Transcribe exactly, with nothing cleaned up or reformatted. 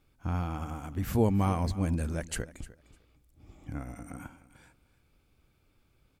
uh, before Miles went electric. Uh,